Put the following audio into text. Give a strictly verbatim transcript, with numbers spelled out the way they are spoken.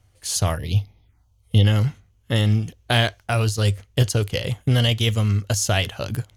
sorry, you know? And I, I was like, it's okay. And then I gave him a side hug.